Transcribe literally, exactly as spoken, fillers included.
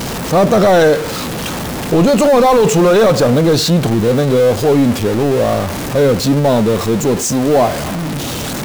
它大概，我觉得中国大陆除了要讲那个稀土的那个货运铁路啊，还有经贸的合作之外啊，